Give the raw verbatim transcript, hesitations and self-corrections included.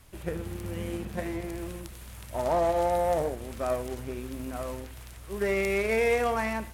to repent, although he knows relent